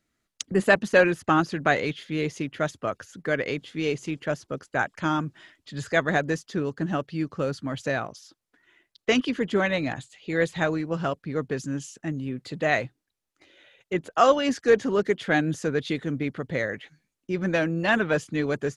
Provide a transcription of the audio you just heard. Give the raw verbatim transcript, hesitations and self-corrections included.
This episode is sponsored by H V A C Trust Books. Go to H V A C trust books dot com to discover how this tool can help you close more sales. Thank you for joining us. Here is how we will help your business and you today. It's always good to look at trends so that you can be prepared. Even though none of us knew what this